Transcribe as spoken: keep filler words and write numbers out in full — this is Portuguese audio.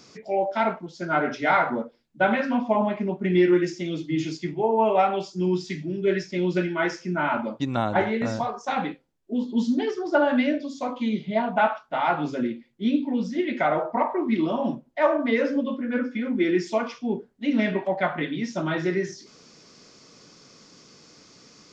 colocaram para o cenário de água, da mesma forma que no primeiro eles têm os bichos que voam, lá no, no segundo eles têm os animais que nadam. Que nada, Aí eles é. falam, sabe, os, os mesmos elementos, só que readaptados ali. E, inclusive, cara, o próprio vilão é o mesmo do primeiro filme. Eles só, tipo, nem lembro qual que é a premissa, mas eles...